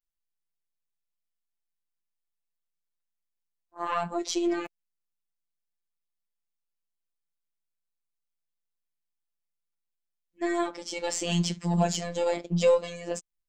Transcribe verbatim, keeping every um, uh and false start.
A rotina. Não, que digo assim, tipo, rotina de organização.